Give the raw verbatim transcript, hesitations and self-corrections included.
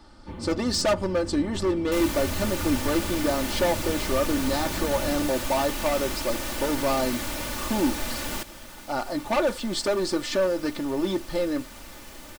So these supplements are usually made by chemically breaking down shellfish or other natural animal byproducts like bovine hooves. Uh, and quite a few studies have shown that they can relieve pain and